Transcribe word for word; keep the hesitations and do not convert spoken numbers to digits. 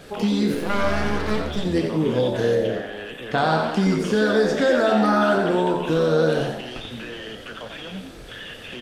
Petit frère, petit épouvantaire, ta petite sœur, est-ce qu'elle a mal au cœur?